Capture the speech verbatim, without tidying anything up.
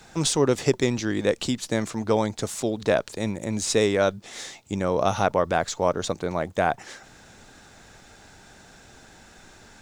some sort of hip injury that keeps them from going to full depth in, in say, uh, you know, a high bar back squat or something like that.